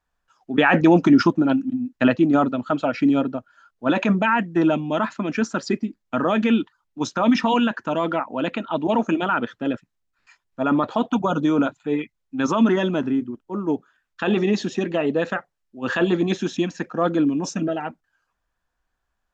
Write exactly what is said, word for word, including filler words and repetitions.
وبيعدي ممكن يشوط من من ثلاثين يارده من خمسة وعشرين يارده. ولكن بعد لما راح في مانشستر سيتي الراجل مستواه مش هقول لك تراجع، ولكن ادواره في الملعب اختلفت. فلما تحط جوارديولا في نظام ريال مدريد وتقول له خلي فينيسيوس يرجع يدافع وخلي فينيسيوس يمسك راجل من نص الملعب،